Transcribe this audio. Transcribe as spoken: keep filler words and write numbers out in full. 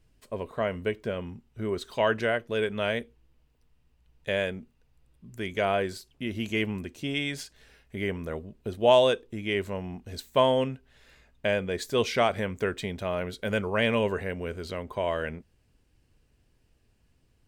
of a crime victim who was carjacked late at night. And the guys, he gave him the keys, he gave him their his wallet, he gave him his phone, and they still shot him thirteen times and then ran over him with his own car. And